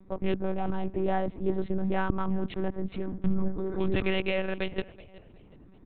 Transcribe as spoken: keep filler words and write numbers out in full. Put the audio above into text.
Porque el programa de actividades y eso sí nos llama mucho la atención. ¿Usted cree que de repente